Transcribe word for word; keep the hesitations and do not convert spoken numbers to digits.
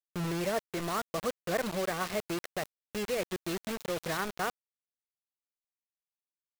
मेरा दिमाग बहुत गर्म हो रहा है देखकर टीवी एजुकेशन प्रोग्राम का